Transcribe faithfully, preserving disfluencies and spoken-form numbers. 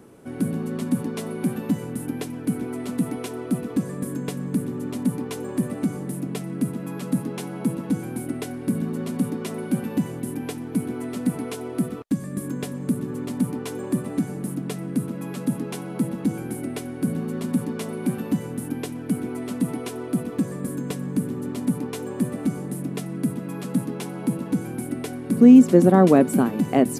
Please visit our website at